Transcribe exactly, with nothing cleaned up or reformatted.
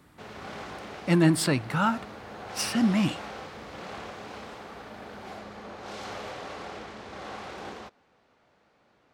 And then say, God, send me.